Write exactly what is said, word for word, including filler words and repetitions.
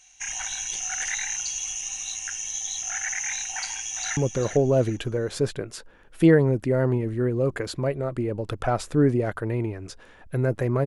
with their whole levy to their assistance, fearing that the army of Eurylochus might not be able to pass through the Acarnanians, and that they might